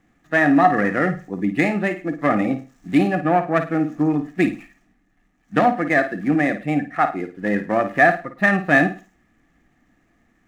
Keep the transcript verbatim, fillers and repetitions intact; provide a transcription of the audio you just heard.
Stand moderator will be James H. McBurney, Dean of Northwestern School of Speech. Don't forget that you may obtain a copy of today's broadcast for ten cents